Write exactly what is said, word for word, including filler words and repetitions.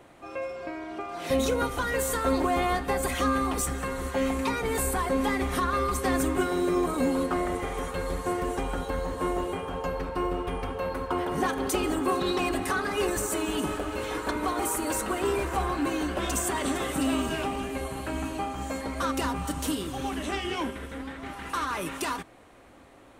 You will find somewhere there's a house, and inside that house there's a room. Locked in the room, in the corner you see a voice is waiting for me to set her free. I got the key. I want to hear you. I got